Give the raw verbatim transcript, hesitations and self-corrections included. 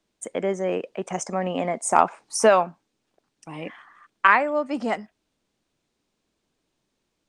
it is a, a testimony in itself. So right. I will begin.